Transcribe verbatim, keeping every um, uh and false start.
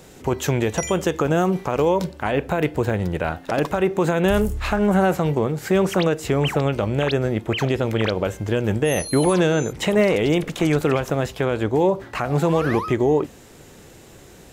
보충제 첫 번째 거는 바로 알파리포산입니다. 알파리포산은 항산화 성분, 수용성과 지용성을 넘나드는 이 보충제 성분이라고 말씀드렸는데, 요거는 체내 에이엠피케이 효소를 활성화시켜가지고 당 소모를 높이고